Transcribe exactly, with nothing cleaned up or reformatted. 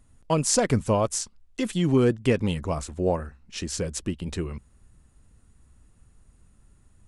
"On second thoughts, if you would get me a glass of water," she said, speaking to him.